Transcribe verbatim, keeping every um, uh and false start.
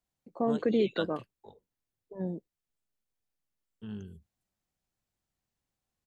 コンクリートが。うん。うん。